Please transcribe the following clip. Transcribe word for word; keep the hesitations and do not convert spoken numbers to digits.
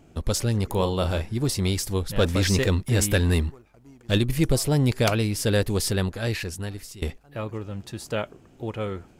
но посланнику Аллаха, его семейству, сподвижникам и остальным. О любви посланника, алейхиссаляту вассалям, к Айше знали все.